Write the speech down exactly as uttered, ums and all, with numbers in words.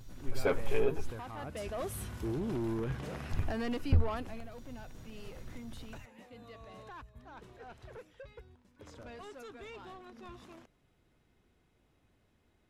You Accepted. Bagels. They're hot. Bagels. Ooh. And then if you want, I'm gonna open up the cream cheese and you can dip it. But it's so good fun.